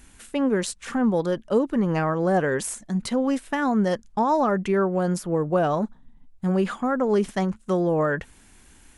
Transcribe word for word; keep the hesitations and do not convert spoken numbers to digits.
fingers trembled at opening our letters until we found that all our dear ones were well, and we heartily thanked the Lord.